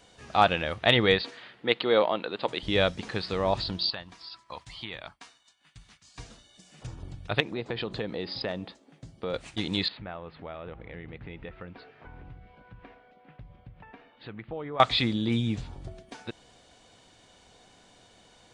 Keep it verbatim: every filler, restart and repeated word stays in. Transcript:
I don't know. Anyways, make your way onto the top of here because there are some scents up here. I think the official term is scent, but you can use smell as well. I don't think it really makes any difference. So before you actually leave